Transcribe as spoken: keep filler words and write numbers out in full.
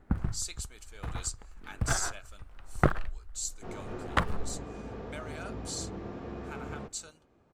six midfielders and seven forwards. The goalkeepers: Mary Earps, Hannah Hampton,